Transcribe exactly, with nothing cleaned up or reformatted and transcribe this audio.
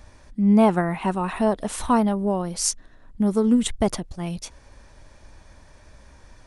Never have I heard a finer voice, nor the lute better played.